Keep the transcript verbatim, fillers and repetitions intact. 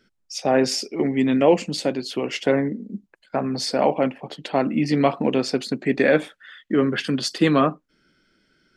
Das heißt, irgendwie eine Notion-Seite zu erstellen, kann es ja auch einfach total easy machen oder selbst eine P D F über ein bestimmtes Thema.